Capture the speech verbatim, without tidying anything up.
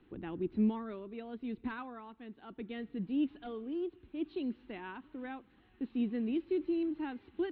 That will be tomorrow. It'll be L S U's power offense up against the Deacs' elite pitching staff. Throughout the season, these two teams have split